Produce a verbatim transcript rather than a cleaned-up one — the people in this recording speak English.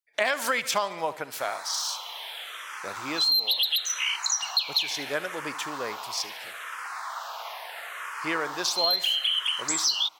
Every tongue will confess that he is Lord. But you see, then it will be too late to seek him. Here in this life, the reason